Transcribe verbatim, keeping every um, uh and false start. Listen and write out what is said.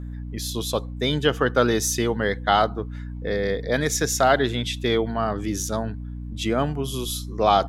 Isso só tende a fortalecer o mercado. É, é necessário a gente ter uma visão de ambos os lados.